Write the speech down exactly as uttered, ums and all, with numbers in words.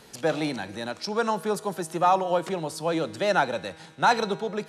Berlina, gdje je na čuvenom filmskom festivalu ovaj film osvojio dve nagrade. Nagradu publike